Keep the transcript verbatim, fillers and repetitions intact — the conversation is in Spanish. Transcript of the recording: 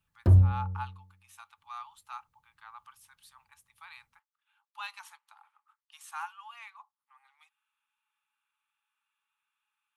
pensar algo que quizá te pueda gustar, porque cada percepción es diferente, pues hay que aceptarlo. Quizá luego, no en el mismo